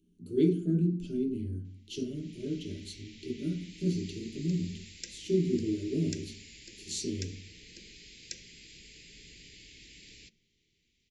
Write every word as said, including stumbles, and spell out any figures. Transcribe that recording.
Great-hearted pioneer John R. Jackson did not hesitate a moment, stranger though I was, to say,